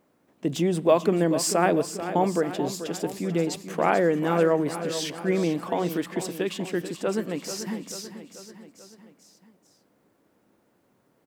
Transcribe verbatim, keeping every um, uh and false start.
The Jews welcomed their Messiah with palm branches just a few days prior, and now they're always they're screaming and calling for his crucifixion. Church, it doesn't make sense.